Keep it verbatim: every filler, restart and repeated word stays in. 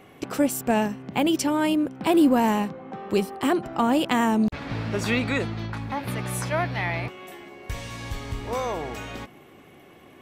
Crisper, anytime, anywhere, with Amp I Am. That's really good. That's extraordinary. Whoa.